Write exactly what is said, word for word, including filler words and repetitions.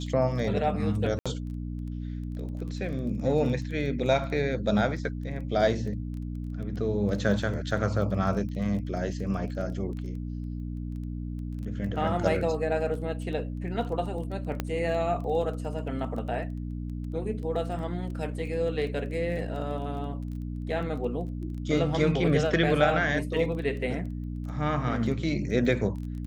Strong नहीं अगर आप लगेगा, यूज हाँ करते ज्यादा। हो। तो खुद से हम्म वो हम्म। मिस्त्री बुला के बना भी सकते हैं प्लाई से। अभी तो अच्छा अच्छा अच्छा खासा बना देते हैं प्लाई से माइका जोड़ के, डिफरेंट हाँ हाँ, डिफरेंट माइका कलर्स। वगैरह अगर उसमें अच्छी लग, फिर ना थोड़ा सा उसमें खर्चे या और अच्छा सा करना पड़ता है। क्योंकि थोड़ा सा हम खर्चे को लेकर के अ, क्या मैं बोलूँ, मतलब हम क्योंकि बहुत ज़्यादा मिस्त्री पैसा बुलाना है तो, मिस्त्री को भी देते हैं। हाँ हाँ, हम्म क्योंकि ये देखो,